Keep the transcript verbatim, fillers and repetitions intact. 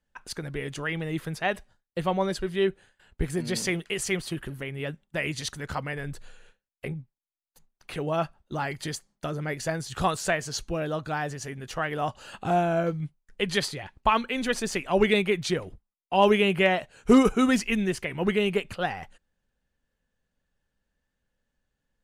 It's going to be a dream in Ethan's head, if I'm honest with you, because it just mm. seems it seems too convenient that he's just going to come in and and kill her. Like, just doesn't make sense. You can't say it's a spoiler, guys. It's in the trailer. Um, it just yeah. But I'm interested to see: are we going to get Jill? Are we going to get who? Who is in this game? Are we going to get Claire?